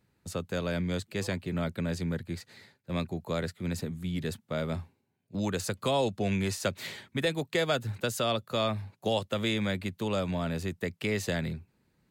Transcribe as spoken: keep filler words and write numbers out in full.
sateella ja myös kesänkin aikana esimerkiksi tämän kuun kahdeskymmenesviides päivä Uudessa Kaupungissa. Miten kun kevät tässä alkaa kohta viimeinkin tulemaan ja sitten kesä, niin